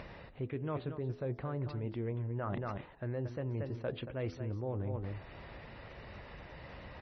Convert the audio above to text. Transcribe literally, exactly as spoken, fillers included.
He could not have been so kind to me during the night, and then send me to such a place in the morning.